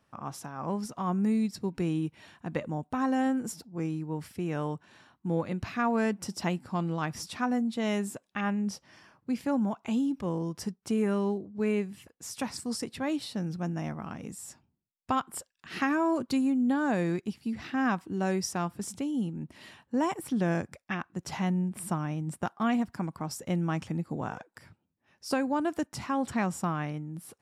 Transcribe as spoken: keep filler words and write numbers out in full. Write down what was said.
ourselves, our moods will be a bit more balanced. We will feel more empowered to take on life's challenges, and we feel more able to deal with stressful situations when they arise. But how do you know if you have low self-esteem? Let's look at the ten signs that I have come across in my clinical work. So one of the telltale signs